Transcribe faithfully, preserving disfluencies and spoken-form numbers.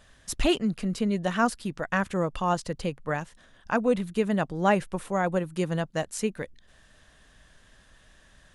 Peyton, continued the housekeeper after a pause to take breath, I would have given up life before I would have given up that secret.